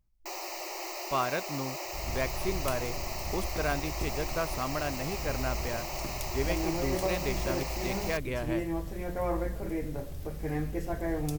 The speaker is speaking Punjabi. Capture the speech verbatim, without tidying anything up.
ਭਾਰਤ ਨੂੰ ਵੈਕਸੀਨ ਬਾਰੇ ਉਸ ਤਰ੍ਹਾਂ ਦੀ ਝਿਝਕ ਦਾ ਸਾਹਮਣਾ ਨਹੀਂ ਕਰਨਾ ਪਿਆ ਜਿਵੇਂ ਕਿ ਦੂਸਰੇ ਦੇਸ਼ਾਂ ਵਿੱਚ ਦੇਖਿਆ ਗਿਆ ਹੈ।